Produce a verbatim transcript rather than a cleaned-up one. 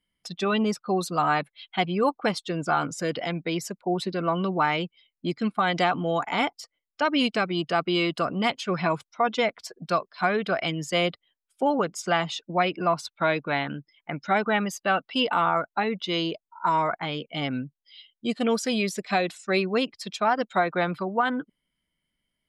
to join these calls live, have your questions answered, and be supported along the way, you can find out more at www.naturalhealthproject.co.nz forward slash weight loss program. And program is spelled P R O G R A M. You can also use the code FREEWEEK to try the program for one